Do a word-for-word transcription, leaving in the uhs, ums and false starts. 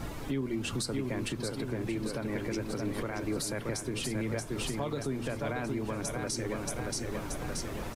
július huszadikán csütörtökön délután érkezett az Inforádió szerkesztőségébe. Hallgatóink tehát a rádióban ezt a beszélgetést.